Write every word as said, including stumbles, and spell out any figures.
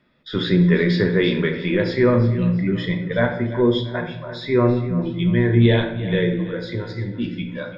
Sus intereses de investigación incluyen gráficos, animación, multimedia y la educación científica.